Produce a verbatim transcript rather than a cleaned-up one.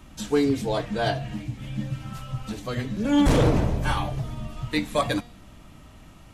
swings like that. Just fucking, ow. Big fucking